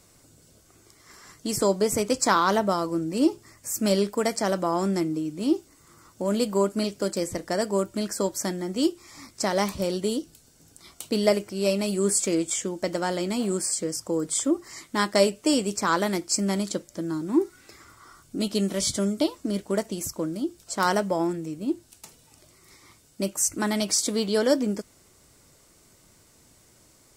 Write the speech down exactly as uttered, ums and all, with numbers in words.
ఈ soap base అయితే చాలా బాగుంది, స్మెల్ కూడా చాలా బాగుందండి. ఇది ఓన్లీ గోట్ మిల్క్ తో చేశారు కదా. గోట్ మిల్క్ సోప్స్ అన్నది చాలా హెల్దీ, పిల్లలకి అయినా యూజ్ చేయొచ్చు, పెద్దవాళ్ళైనా యూజ్ చేసుకోవచ్చు. నాకైతే ఇది చాలా నచ్చిందని చెప్తున్నాను. మీకు ఇంట్రెస్ట్ ఉంటే మీరు కూడా తీసుకోండి, చాలా బాగుంది ఇది. నెక్స్ట్ మన నెక్స్ట్ వీడియోలో దీంతో